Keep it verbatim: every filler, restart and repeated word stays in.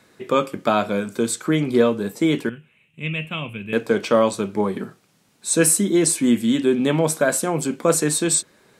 l'époque par The Screen Guild Theatre et mettant en vedette Charles Boyer. Ceci est suivi d'une démonstration du processus